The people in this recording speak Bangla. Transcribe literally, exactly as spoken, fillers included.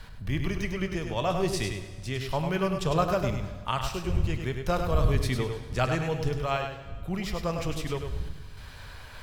বিবৃতিগুলিতে বলা হয়েছে যে সম্মেলন চলাকালীন আটশো জনকে গ্রেপ্তার করা হয়েছিল, যাদের মধ্যে প্রায় কুড়ি শতাংশ ছিল